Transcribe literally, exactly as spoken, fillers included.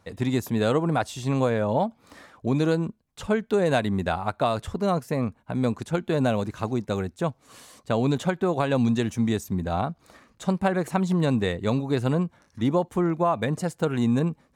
드리겠습니다. 여러분이 맞추시는 거예요. 오늘은 철도의 날입니다. 아까 초등학생 한 명 그 철도의 날 어디 가고 있다고 그랬죠? 자, 오늘 철도 관련 문제를 준비했습니다. 천팔백삼십 년대 영국에서는 리버풀과 맨체스터를 잇는